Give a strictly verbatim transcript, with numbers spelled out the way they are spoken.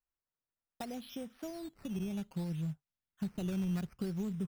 Палящее солнце грело кожу, а соленый морской воздух